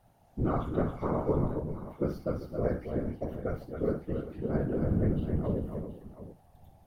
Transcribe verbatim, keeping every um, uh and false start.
Nach der Paarung frisst das Weibchen auf das deutlich kleinere Männchen auf.